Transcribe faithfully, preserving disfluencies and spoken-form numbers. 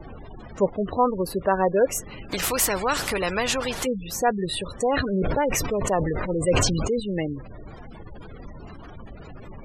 Pour comprendre ce paradoxe, il faut savoir que la majorité du sable sur Terre n'est pas exploitable pour les activités humaines.